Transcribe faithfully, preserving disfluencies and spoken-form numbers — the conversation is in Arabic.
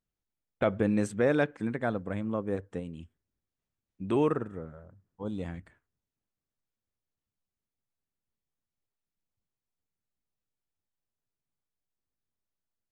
طب بالنسبة لك نرجع لإبراهيم الأبيض تاني. دور آه، قول لي حاجة.